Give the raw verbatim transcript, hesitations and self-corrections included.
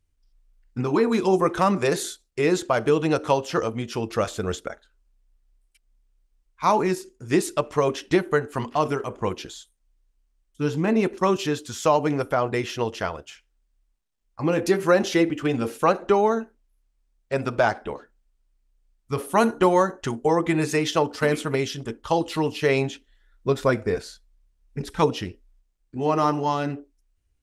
And the way we overcome this is by building a culture of mutual trust and respect. How is this approach different from other approaches? So there's many approaches to solving the foundational challenge. I'm going to differentiate between the front door and the back door. The front door to organizational transformation, to cultural change, looks like this. It's coaching, one-on-one,